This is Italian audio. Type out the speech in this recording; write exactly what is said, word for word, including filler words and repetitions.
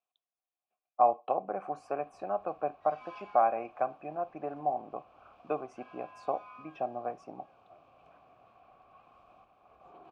A ottobre fu selezionato per partecipare ai Campionati del mondo, dove si piazzò diciannovesimo.